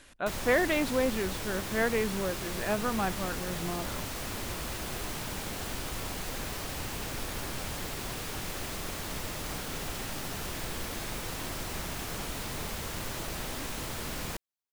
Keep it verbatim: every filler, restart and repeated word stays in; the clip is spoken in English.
A fair day's wages for a fair day's work is ever my partner's motto.